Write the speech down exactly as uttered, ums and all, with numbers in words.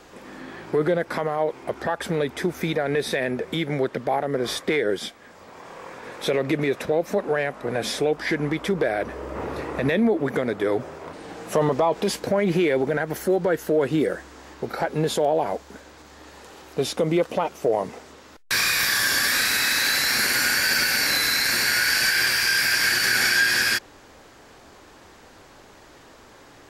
We're going to come out approximately two feet on this end, even with the bottom of the stairs. So it'll give me a twelve foot ramp, and the slope shouldn't be too bad. And then what we're going to do, from about this point here, we're going to have a four by four here. We're cutting this all out. This is going to be a platform.